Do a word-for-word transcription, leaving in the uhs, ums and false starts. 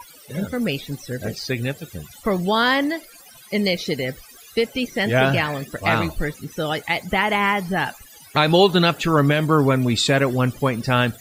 yeah. information service. That's significant. For one initiative, fifty cents yeah. a gallon for wow. every person. So I, I, that adds up. I'm old enough to remember when we said at one point in time,